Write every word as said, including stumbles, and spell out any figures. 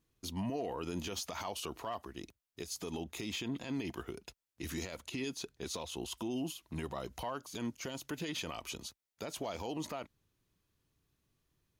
is more than just the house or property. It's the location and neighborhood. If you have kids, it's also schools, nearby parks, and transportation options. That's why Homes dot